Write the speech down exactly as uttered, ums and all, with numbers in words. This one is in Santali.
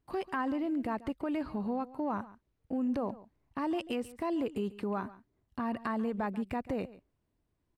ᱠᱷᱚᱡ ᱟᱞᱮᱨᱮᱱ ᱜᱟᱛᱮ ᱠᱚᱞᱮ ᱦᱚᱦᱚ ᱟᱠᱚᱣᱟ ᱩᱱᱫᱚ ᱟᱞᱮ ᱮᱥᱠᱟᱨ ᱞᱮ ᱟᱹᱭᱠᱟᱹᱣᱟ ᱟᱨ ᱟᱞᱮ ᱵᱟᱹᱜᱤ ᱠᱟᱛᱮ